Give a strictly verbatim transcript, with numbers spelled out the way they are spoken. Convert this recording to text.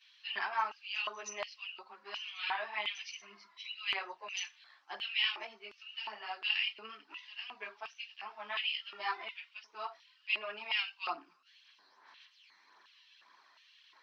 ꯑꯉꯥꯡꯁꯨ ꯌꯥꯎꯕꯅꯤꯅ ꯁꯣꯟꯕ ꯈꯣꯠꯄ ꯅꯨꯡꯉꯥꯏꯔꯣꯏ ꯍꯥꯏꯅ ꯉꯁꯤ ꯑꯗꯨꯝ ꯁꯤꯟꯗꯣꯛꯑꯦꯕꯀꯣ ꯃꯌꯥꯝ ꯑꯗꯣ ꯃꯌꯥꯝ ꯑꯩ ꯍꯧꯖꯤꯛ ꯌꯨꯝꯗ ꯍꯜꯂꯛꯑꯒ ꯑꯩ ꯑꯗꯨꯝ ꯈꯤꯇꯪ ꯕ꯭ꯔꯦꯛꯐꯥꯁꯇꯤ ꯈꯤꯇꯪ ꯍꯣꯠꯅꯔꯤ ꯑꯗꯣ ꯃꯌꯥꯝ ꯑꯩ ꯕ꯭ꯔꯦꯛꯐꯥꯁꯇꯣ ꯀꯩꯅꯣꯅꯤ ꯃꯌꯥꯝ ꯀꯣ